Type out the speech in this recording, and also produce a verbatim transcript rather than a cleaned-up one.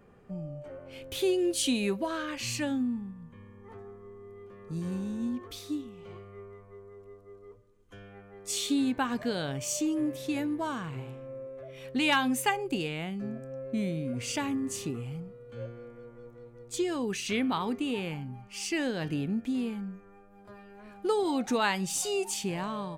听取蛙声一片。七八个星天外，两三点雨山前。旧时茅店社林边，路转溪桥